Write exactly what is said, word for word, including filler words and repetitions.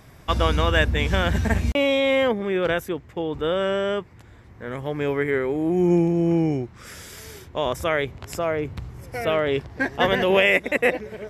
Y'all don't know that thing, huh? Damn, homie Horacio pulled up. And a homie over here, ooh. Oh, sorry, sorry, sorry. I'm in the way.